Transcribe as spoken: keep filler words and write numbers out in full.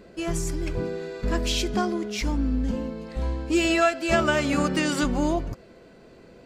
Если, как считал ученый, ее делают из букв